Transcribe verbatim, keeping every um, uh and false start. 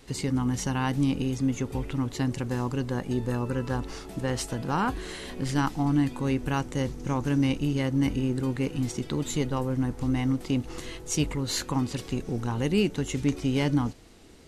profesionalne saradnje između Kulturnog centra Beograda i Beograda dvesta dva. Za one koji prate programe i jedne i druge institucije dovoljno je pomenuti ciklus Koncerti u galeriji. To će biti jedna od